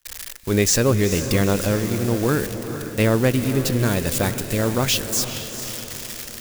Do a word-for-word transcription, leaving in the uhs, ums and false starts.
When they settle here, they dare not utter even a word. They are ready even to deny the fact that they are Russians.